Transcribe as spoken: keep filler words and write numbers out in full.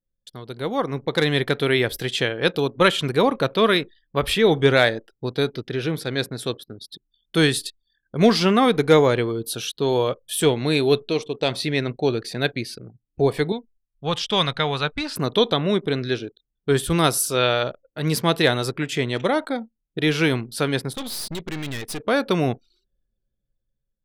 договор, ну, по крайней мере, который я встречаю, это вот брачный договор, который вообще убирает вот этот режим совместной собственности. То есть муж с женой договариваются, что все, мы вот то, что там в семейном кодексе написано, пофигу, вот что на кого записано, то тому и принадлежит. То есть у нас, несмотря на заключение брака, режим совместной собственности не применяется, и поэтому